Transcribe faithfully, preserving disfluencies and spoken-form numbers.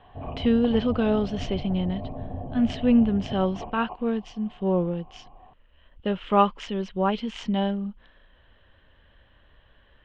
Two little girls are sitting in it, and swing themselves backwards and forwards. Their frocks are as white as snow,